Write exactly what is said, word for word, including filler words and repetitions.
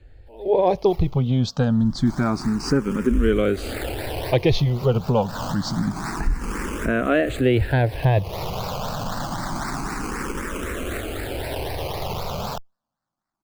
Well, I thought people used them in two thousand seven. I didn't realise. I guess you read a blog recently. Uh, I actually have had.